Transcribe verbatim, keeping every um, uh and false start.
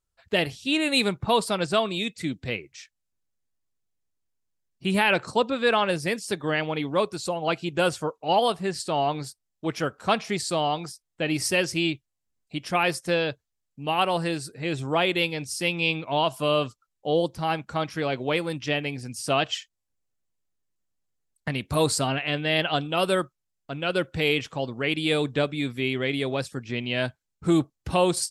that he didn't even post on his own YouTube page. He had a clip of it on his Instagram when he wrote the song, like he does for all of his songs, which are country songs that he says he he tries to model his his writing and singing off of old-time country like Waylon Jennings and such. And he posts on it. And then another another page called Radio W V, Radio West Virginia, who posts